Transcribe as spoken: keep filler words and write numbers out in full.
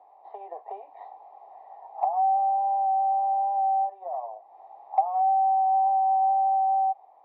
See the peaks? Audio.